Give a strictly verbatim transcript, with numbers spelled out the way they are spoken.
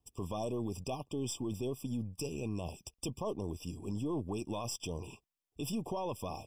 provider with doctors who are there for you day and night to partner with you in your weight loss journey. If you qualify,